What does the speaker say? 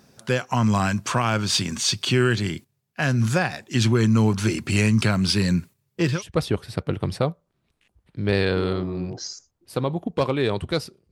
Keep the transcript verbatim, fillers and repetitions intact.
their online privacy and security. And that is where NordVPN comes in. It... Je suis pas sûr que ça s'appelle comme ça, mais euh, ça m'a beaucoup parlé. En tout cas,